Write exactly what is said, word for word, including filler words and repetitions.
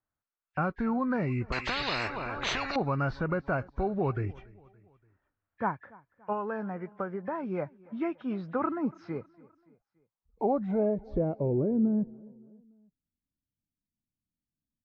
А ти у неї питала, чому вона себе так поводить? Так, Олена відповідає якісь дурниці. Отже, ця Олена